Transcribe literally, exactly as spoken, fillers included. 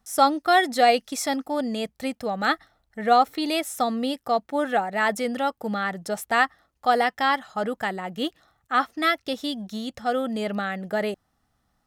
शङ्कर जयकिसनको नेतृत्वमा रफीले सम्मी कपुर र राजेन्द्र कुमार जस्ता कलाकारहरूका लागि आफ्ना केही गीतहरू निर्माण गरे।